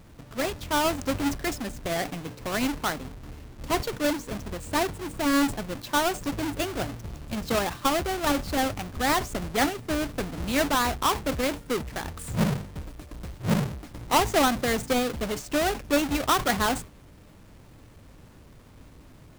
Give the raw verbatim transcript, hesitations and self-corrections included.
Great Charles Dickens Christmas Fair and Victorian Party. Catch a glimpse into the sights and sounds of the Charles Dickens England. Enjoy a holiday light show and grab some yummy food from the nearby off-the-grid food trucks. Also on Thursday, the historic Bayview Opera House